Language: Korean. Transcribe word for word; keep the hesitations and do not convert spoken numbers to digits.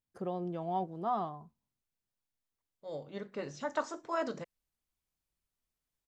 그런 영화구나. 어, 이렇게 살짝 스포해도 돼?